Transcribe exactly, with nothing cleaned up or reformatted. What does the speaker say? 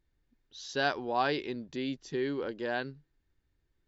Set white in D two again.